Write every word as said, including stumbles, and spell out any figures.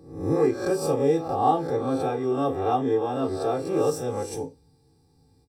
હું એક જ સમયે તમામ કર્મચારીઓના વિરામ લેવાના વિચારથી અસહમત છું.